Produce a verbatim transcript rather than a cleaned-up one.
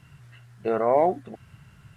The route